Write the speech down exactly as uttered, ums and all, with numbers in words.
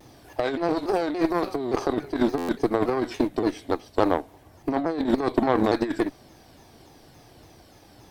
А иногда анекдоты характеризуют иногда очень точно обстановку. Но мои анекдоты можно одеть